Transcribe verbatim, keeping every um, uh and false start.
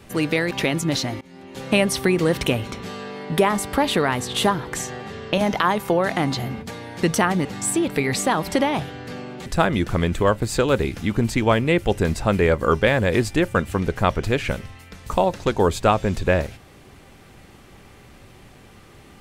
Very transmission, hands-free liftgate, gas pressurized shocks, and I four engine. The time is, see it for yourself today. The time you come into our facility, you can see why Napleton's Hyundai of Urbana is different from the competition. Call, click, or stop in today.